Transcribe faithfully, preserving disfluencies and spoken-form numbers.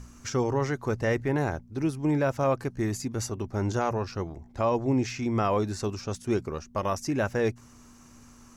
شەو ڕۆژێک کۆتایی پێنات دروستبوونی لافاوەکە پێویستی بە سەد و پەنجا ڕۆژە بوو تاوابوونیشی ماوەی دووسەد و شەست و یەک ڕۆژ بەڕاستی لافاوێک